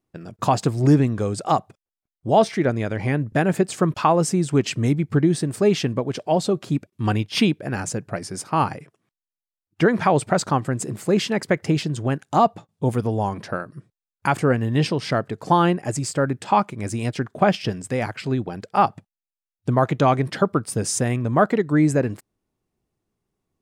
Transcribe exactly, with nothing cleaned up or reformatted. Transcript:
and the cost of living goes up. Wall Street, on the other hand, benefits from policies which maybe produce inflation, but which also keep money cheap and asset prices high. During Powell's press conference, inflation expectations went up over the long term. After an initial sharp decline, as he started talking, as he answered questions, they actually went up. The market dog interprets this, saying the market agrees that inflation